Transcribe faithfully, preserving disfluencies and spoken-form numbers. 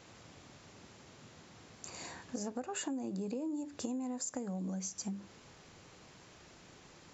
заброшенные деревни в кемеровской области